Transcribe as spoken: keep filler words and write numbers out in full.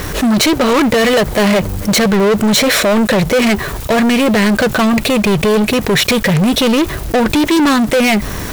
मुझे बहुत डर लगता है जब लोग मुझे फोन करते हैं और मेरे बैंक अकाउंट की डिटेल की पुष्टि करने के लिए ओ टी पी मांगते हैं।